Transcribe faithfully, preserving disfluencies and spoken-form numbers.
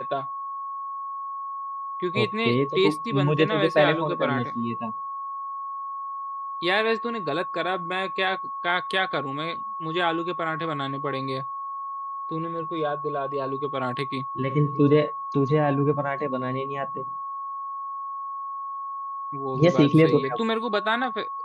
था, क्योंकि इतने ओके, तो तू टेस्टी बनते मुझे ना तुझे वैसे पहले आलू के फोन करना पराठे। चाहिए था। यार वैसे तूने गलत करा, मैं क्या क्या क्या करूं मैं, मुझे आलू के पराठे बनाने पड़ेंगे। तूने मेरे को याद दिला दी आलू के पराठे की। लेकिन तुझे तुझे आलू के पराठे बनाने नहीं आते। वो भी ये बात सीख लिया सही है, तूने तू अब। मेरे को बता ना फिर।